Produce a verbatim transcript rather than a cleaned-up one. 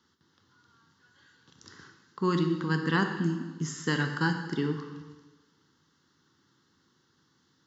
Корень квадратный из сорока трех.